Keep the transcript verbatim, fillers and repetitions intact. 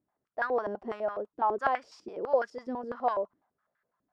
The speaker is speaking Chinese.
当我的朋友倒在血泊之中之后，